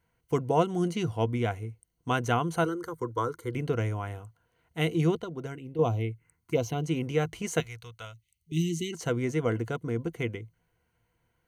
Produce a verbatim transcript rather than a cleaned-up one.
Football मुंहिंजी hobby आहे। मां जाम सालनि खां फुटबॉल खेॾींदो रहियो आहियां ऐं इहो त ॿुधण ईंदो आहे कि असांजी इंडिया थी सघे थो त ॿी हज़ार छवीह जे वर्ल्ड कप में बि खेॾे।